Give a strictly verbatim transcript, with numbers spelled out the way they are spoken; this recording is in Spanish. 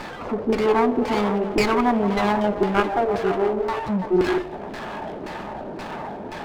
Sugirieron que se emitiera una moneda nacional para su reina en Cuba.